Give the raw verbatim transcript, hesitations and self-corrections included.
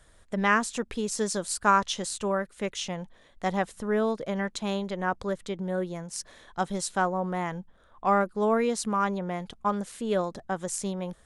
the masterpieces of Scotch historic fiction that have thrilled, entertained, and uplifted millions of his fellow men, are a glorious monument on the field of a seeming